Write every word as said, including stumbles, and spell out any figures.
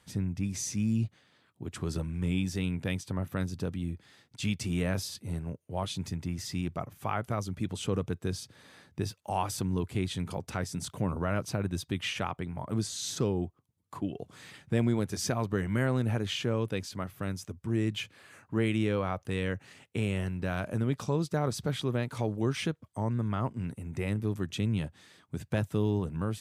Washington, D C, which was amazing. Thanks to my friends at W G T S in Washington, D C. About five thousand people showed up at this, this awesome location called Tyson's Corner, right outside of this big shopping mall. It was so cool. Then we went to Salisbury, Maryland, had a show, thanks to my friends, The Bridge Radio out there. And uh, and then we closed out a special event called Worship on the Mountain in Danville, Virginia, with Bethel and Mercy